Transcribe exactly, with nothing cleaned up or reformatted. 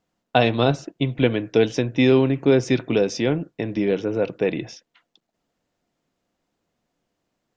Además, implementó el sentido único de circulación en diversas arterias.